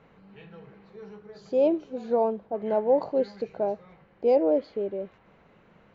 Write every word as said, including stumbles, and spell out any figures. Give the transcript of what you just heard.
семь жен одного холостяка первая серия.